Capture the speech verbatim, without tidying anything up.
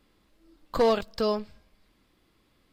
corto